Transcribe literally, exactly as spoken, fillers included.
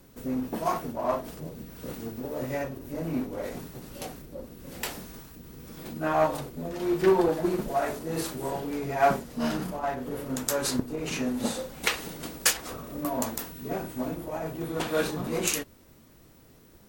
thing to talk about, but we'll go ahead anyway. Now, when we do a week like this where we have twenty-five different presentations, no, yeah, twenty-five different presentations,